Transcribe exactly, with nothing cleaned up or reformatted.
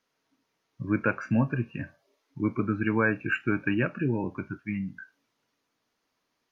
Вы так смотрите? Вы подозреваете, что это я приволок этот веник?